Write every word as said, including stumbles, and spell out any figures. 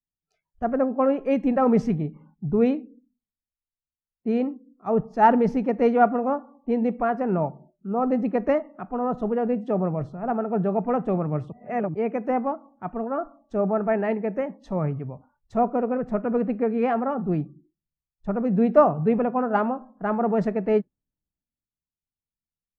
तापर देखो कौन ये तीन टाक मिसिकी दुई तीन आउ चार मिसिक केते हो आपन तीन दुई पाँच नौ नौ देती केते आपन सब जाक देती चौवन वर्ष है मान जोगफल चौवन वर्ष ए केते हेबो आपन चौवन बाय नाइन केते छः हो छः कर छोट व्यक्ति किए आम दुई छोट व्यक्ति दुई तो दुई बोले कौन राम रामर बयस केते